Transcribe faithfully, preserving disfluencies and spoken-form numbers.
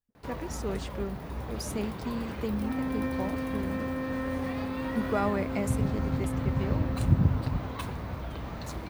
Já pensou, tipo, eu sei que tem muita K-pop igual essa que ele descreveu.